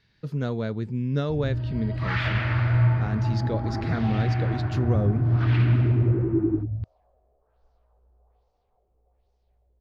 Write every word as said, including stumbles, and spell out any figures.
of nowhere with no way of communication, and he's got his camera, he's got his drone.